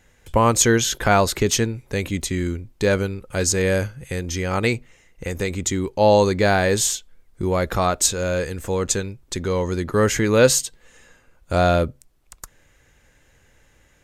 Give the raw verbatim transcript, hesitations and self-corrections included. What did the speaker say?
Sponsors, Kyle's Kitchen. Thank you to Devin, Isaiah, and Gianni. And thank you to all the guys who I caught uh, in Fullerton to go over the grocery list. Uh,